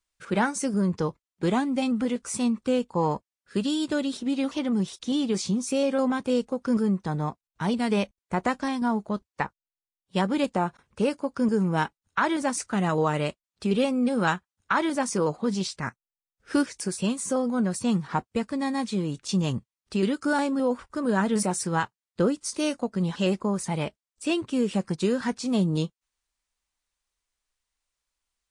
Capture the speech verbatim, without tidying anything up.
フランス軍とブランデンブルク戦抵抗、フリードリヒ・ヴィルヘルム率いる神聖ローマ帝国軍との間で戦いが起こった。敗れた帝国軍はアルザスから追われ、テュレンヌはアルザスを保持した。フ仏戦争後のせんはっぴゃくななじゅういちねん、テュルクアイムを含むアルザスはドイツ帝国に併合され、せんきゅうひゃくじゅうはちねんに